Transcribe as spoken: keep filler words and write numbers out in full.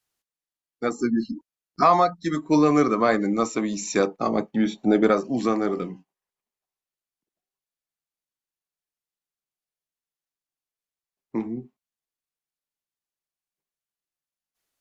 Nasıl bir hamak gibi kullanırdım aynen. Nasıl bir hissiyat? Hamak gibi üstünde biraz uzanırdım. Hı hı.